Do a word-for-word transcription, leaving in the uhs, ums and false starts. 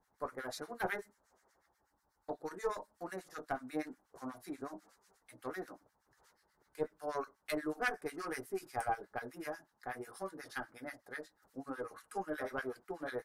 porque la segunda vez ocurrió un hecho también conocido en Toledo, que por el lugar que yo le dije a la alcaldía, Callejón de San Ginestres, uno de los túneles, hay varios túneles